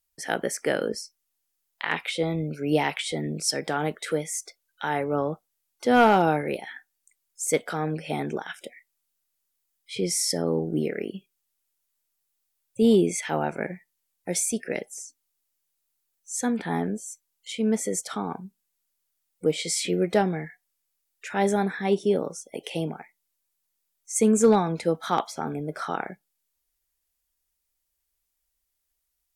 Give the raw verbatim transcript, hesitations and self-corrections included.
is how this goes. Action, reaction, sardonic twist, eye roll, Daria. Sitcom canned laughter. She's so weary. These, however, are secrets. Sometimes she misses Tom, wishes she were dumber, tries on high heels at Kmart, sings along to a pop song in the car.